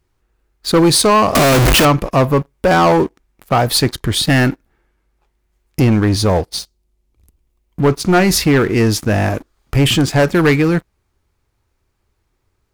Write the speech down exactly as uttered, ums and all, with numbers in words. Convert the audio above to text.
So we saw a jump of about five to six percent in results. What's nice here is that patients had their regular